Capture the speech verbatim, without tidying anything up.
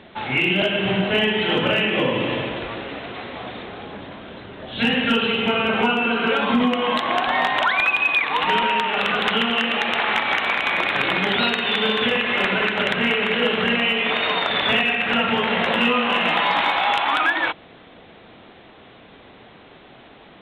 Il punteggio, prego. centocinquantaquattro a trentuno. Terza posizione.